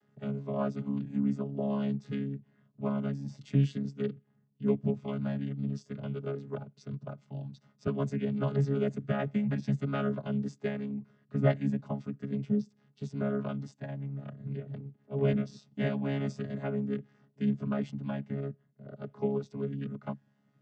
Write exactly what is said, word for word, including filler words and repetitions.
an advisor who, who is aligned to one of those institutions that your portfolio may be administered under those wraps and platforms. So once again, not necessarily that's a bad thing, but it's just a matter of understanding, because that is a conflict of interest, just a matter of understanding that and, yeah, and awareness. Yeah, awareness and having the, the information to make a, a call as to whether you're a company.